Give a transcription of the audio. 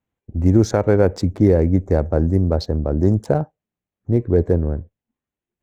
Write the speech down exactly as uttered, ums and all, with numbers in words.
Diru-sarrera txikia egitea baldin bazen baldintza, nik bete nuen.